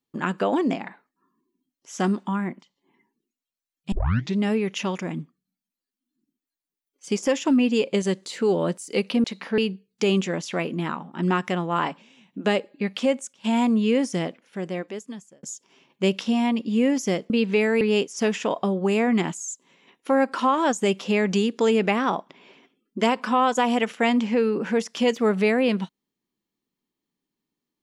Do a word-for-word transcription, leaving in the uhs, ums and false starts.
not going there. Some aren't. And you need to know your children. See, social media is a tool. It's it can be pretty dangerous right now. I'm not going to lie. But your kids can use it for their businesses. They can use it to be very create social awareness for a cause they care deeply about. That cause, I had a friend who whose kids were very involved